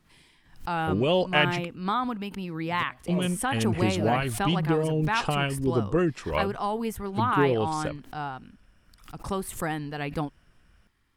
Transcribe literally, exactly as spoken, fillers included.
Um, well, my mom would make me react in such a way that I felt like I was about to explode. I would always rely on um, a close friend that I don't